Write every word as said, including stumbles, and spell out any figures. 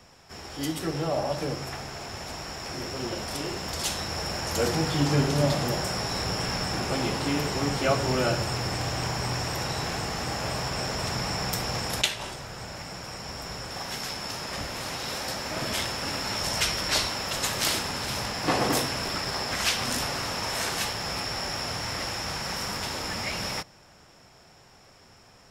記憶力を合わせようということになって来空気对中央是吧？把眼睛我们调出来。